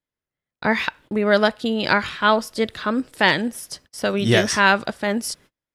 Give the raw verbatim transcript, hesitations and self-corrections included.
Our we were lucky. Our house did come fenced, so we yes. do have a fenced